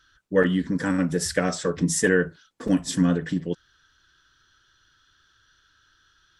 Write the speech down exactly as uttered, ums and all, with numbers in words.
where you can kind of discuss or consider points from other people.